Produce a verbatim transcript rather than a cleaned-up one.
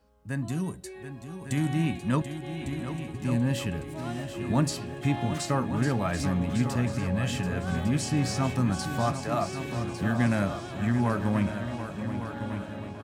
then do it. Then do it. Do deed. Nope. The initiative. Once people start realizing that you take the initiative and if you see something that's fucked up, you're gonna, you are going